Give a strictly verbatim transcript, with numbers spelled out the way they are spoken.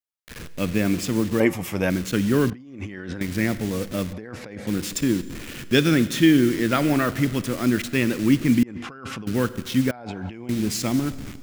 of them. And so we're grateful for them. And so your being here is an example of, of their faithfulness too. The other thing too is I want our people to understand that we can be in prayer for the work that you guys are doing this summer.